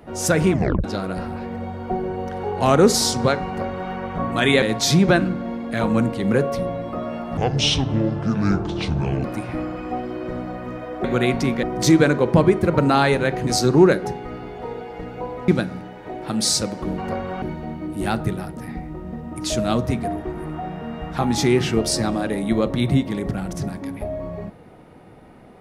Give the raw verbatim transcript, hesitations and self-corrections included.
सही होता जा रहा है। और उस वक्त मरियम के जीवन एवं उनकी मृत्यु हम सबों के लिए एक चुनौती है। बेटी के जीवन को पवित्र बनाए रखने की जरूरत है। जीवन हम सबको याद दिलाते हैं एक चुनौती के रूप में। हम विशेष रूप से हमारे युवा पीढ़ी के लिए प्रार्थना करें।